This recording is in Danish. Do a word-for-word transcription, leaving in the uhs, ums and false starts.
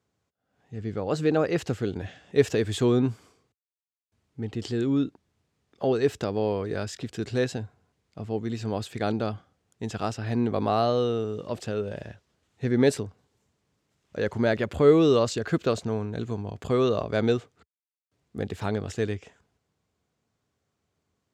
Ja, vi var også venner efterfølgende, efter episoden. Men det gled ud året efter, hvor jeg skiftede klasse, og hvor vi ligesom også fik andre interesser. Han var meget optaget af heavy metal. Og jeg kunne mærke, at jeg prøvede også, jeg købte også nogle album og prøvede at være med. Men det fangede mig slet ikke.